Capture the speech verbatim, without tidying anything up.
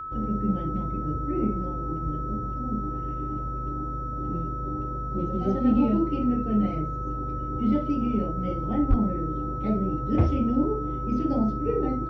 Depuis maintenant qu'ils ne peuvent plus, ils ont tout. Il y en a beaucoup qui le connaissent. Plusieurs figures, mais vraiment le quadrille de chez nous, ils ne se dansent plus maintenant.